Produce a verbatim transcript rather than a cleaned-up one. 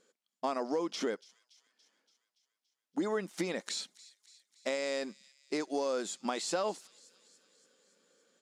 on a road trip. We were in Phoenix, and it was myself,